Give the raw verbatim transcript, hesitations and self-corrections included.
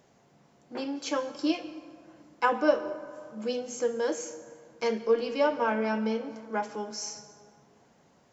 Lim Chong Keat Albert Winsemius and Olivia Mariamne Raffles